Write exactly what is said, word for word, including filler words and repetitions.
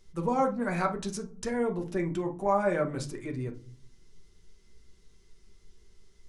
The Wagner habit is a terrible thing to acquire, Mister Idiot.